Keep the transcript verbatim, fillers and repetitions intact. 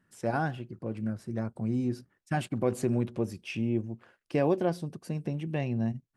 Você acha que pode me auxiliar com isso? Você acha que pode ser muito positivo? Que é outro assunto que você entende bem, né?